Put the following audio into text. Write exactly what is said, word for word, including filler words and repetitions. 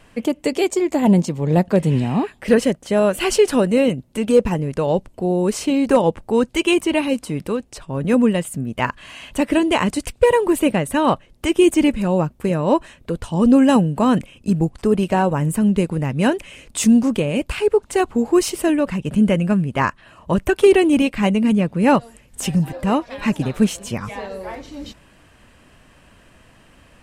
이렇게 뜨개질도 하는지 몰랐거든요. 그러셨죠. 사실 저는 뜨개 바늘도 없고 실도 없고 뜨개질을 할 줄도 전혀 몰랐습니다. 자, 그런데 아주 특별한 곳에 가서 뜨개질을 배워왔고요. 또 더 놀라운 건 이 목도리가 완성되고 나면 중국의 탈북자 보호시설로 가게 된다는 겁니다. 어떻게 이런 일이 가능하냐고요? 지금부터 확인해 보시죠.